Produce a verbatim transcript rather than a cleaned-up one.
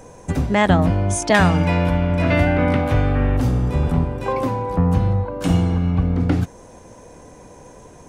metal, stone.